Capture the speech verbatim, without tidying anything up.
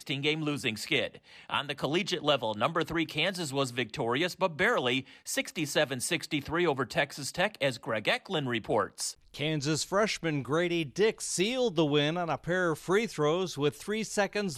sixteen-game losing skid. On the collegiate level, number three Kansas was victorious, but barely, sixty-seven sixty-three over Texas Tech, as Greg Eklund reports. Kansas freshman Grady Dick sealed the win on a pair of free throws with three seconds